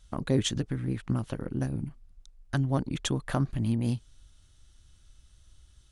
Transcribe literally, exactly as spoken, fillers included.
I'll go to the bereaved mother alone and want you to accompany me.